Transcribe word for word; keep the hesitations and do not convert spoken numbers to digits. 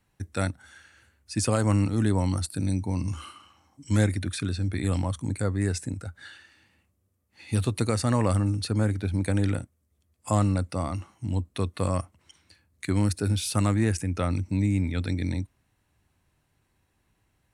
Siis aivan ylivoimaisesti niin kuin merkityksellisempi ilmaus kuin mikään viestintä. Ja totta kai sanoillahan on se merkitys, mikä niille annetaan, mutta tota, kyllä mun mielestä esimerkiksi sana viestintä on nyt niin jotenkin niin